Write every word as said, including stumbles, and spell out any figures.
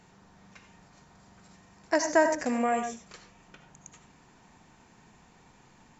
остатка май